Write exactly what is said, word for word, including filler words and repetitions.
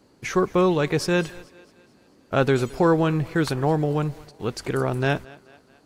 Short bow, like I said. Uh, there's a poor one, here's a normal one. Let's get her on that.